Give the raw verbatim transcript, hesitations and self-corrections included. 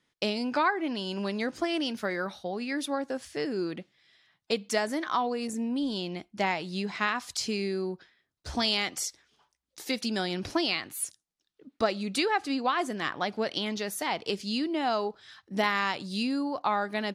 in gardening, when you're planning for your whole year's worth of food, it doesn't always mean that you have to plant fifty million plants, but you do have to be wise in that. Like what Ann just said, if you know that you are going to